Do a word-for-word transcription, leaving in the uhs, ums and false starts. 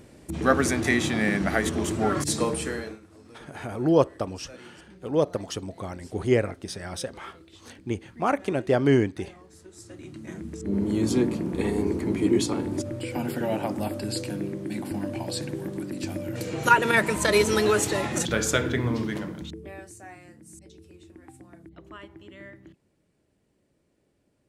Representation in high school sports. Sculpture and luottamus, luottamuksen mukaan niin kuin hierarkiseen asemaan. Niin markkinointi ja myynti. Music and computer science. Trying to figure out how leftists can make foreign policy to work with each other. Latin American studies and linguistics. Dissecting the moving image. Neuroscience, education reform, applied theater.